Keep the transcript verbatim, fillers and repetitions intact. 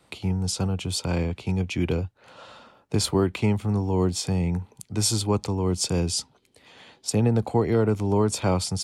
Joachim the son of Josiah, king of Judah, this word came from the Lord, saying, This is what the Lord says. Stand in the courtyard of the Lord's house and